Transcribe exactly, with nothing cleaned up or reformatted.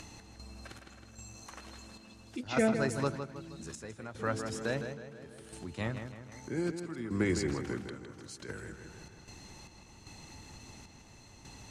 How's the place look? Is it safe enough for us to stay? If we can? It's pretty amazing what they've done to this area.